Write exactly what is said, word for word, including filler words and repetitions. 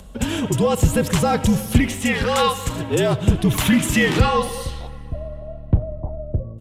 Und du hast es selbst gesagt, du fliegst hier raus. Ja, du fliegst hier raus.